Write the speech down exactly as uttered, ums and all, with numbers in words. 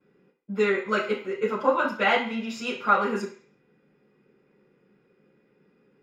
They're, like, if if a Pokemon's bad in V G C, it probably has a